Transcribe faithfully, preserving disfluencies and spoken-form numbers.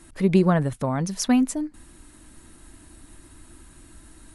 Could he be one of the Thorns of Swainson?